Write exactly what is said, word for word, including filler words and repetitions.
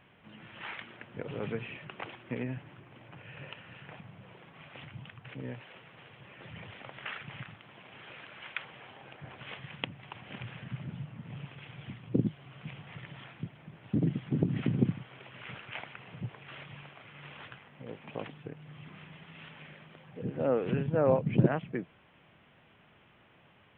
Got rubbish here. Here. Plastic. There's no, there's no option. It has to be